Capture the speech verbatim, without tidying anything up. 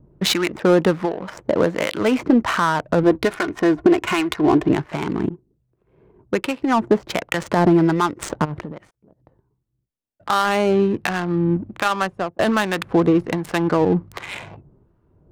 She went through a divorce that was at least in part over differences when it came to wanting a family. We're kicking off this chapter starting in the months after that split. I um, found myself in my mid-forties and single.